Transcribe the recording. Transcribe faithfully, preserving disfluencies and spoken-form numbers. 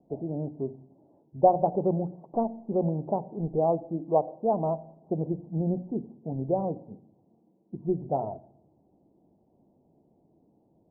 pe tine însuți. Dar dacă vă mușcați și vă mâncați unii pe alții, luați seama să nu fiți nimiciți unii de alții. Îți zic, da,